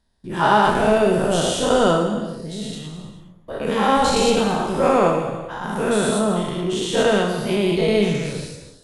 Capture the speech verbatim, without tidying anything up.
You have heard of sermons, but you have seen a verb, and verb, which sermons may be dangerous.